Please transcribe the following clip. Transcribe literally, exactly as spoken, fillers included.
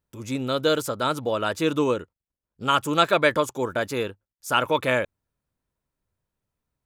तुजी नदर सदांच बॉलाचेर दवर. नाचूं नाका बेठोच कोर्टाचेर. सारको खेळ.